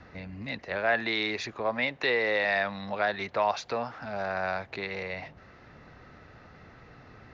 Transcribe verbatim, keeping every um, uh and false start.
Ehm, niente, il rally sicuramente è un rally tosto, ehm, che